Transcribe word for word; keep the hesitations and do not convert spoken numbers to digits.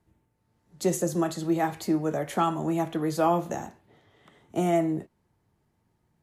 just as much as we have to with our trauma. We have to resolve that. And